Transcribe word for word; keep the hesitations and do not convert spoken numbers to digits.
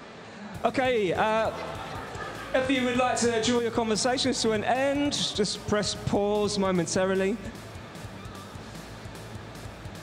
Okay, uh, if you would like to draw your conversations to an end, just press pause momentarily.